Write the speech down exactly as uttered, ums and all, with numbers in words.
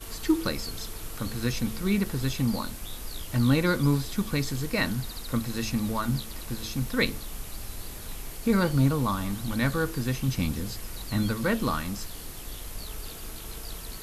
It's two places, from position three to position one, and later it moves two places again, from position one to position three. Here I've made a line whenever a position changes, and the red lines